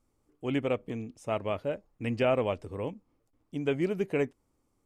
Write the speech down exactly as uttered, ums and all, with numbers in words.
ஒலிபரப்பின் சார்பாக நெஞ்சார வாழ்த்துகிறோம். இந்த விருது கிடை